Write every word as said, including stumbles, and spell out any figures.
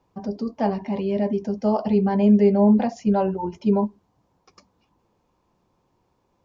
tutta la carriera di Totò rimanendo in ombra sino all'ultimo.